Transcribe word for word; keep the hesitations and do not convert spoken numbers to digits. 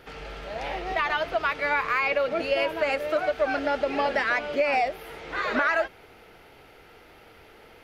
Shout out to my girl Idol, D S S, sister from another mother, I guess. Model